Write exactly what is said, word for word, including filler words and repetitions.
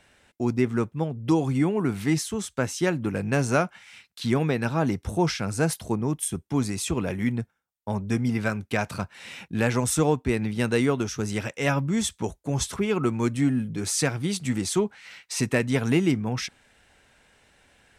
au développement d'Orion, le vaisseau spatial de la NASA qui emmènera les prochains astronautes se poser sur la Lune en deux mille vingt-quatre. L'agence européenne vient d'ailleurs de choisir Airbus pour construire le module de service du vaisseau, c'est-à-dire l'élément